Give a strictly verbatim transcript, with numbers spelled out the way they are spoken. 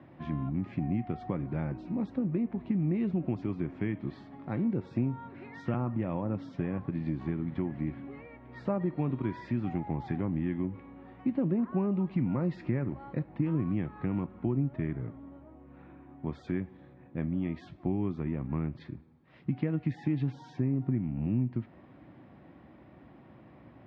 de infinitas qualidades, mas também porque, mesmo com seus defeitos, ainda assim, sabe a hora certa de dizer e de ouvir. Sabe quando preciso de um conselho amigo e também quando o que mais quero é tê-lo em minha cama por inteira. Você é minha esposa e amante e quero que seja sempre muito